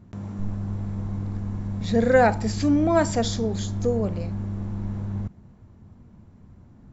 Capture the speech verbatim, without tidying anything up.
жираф ты с ума сошел что ли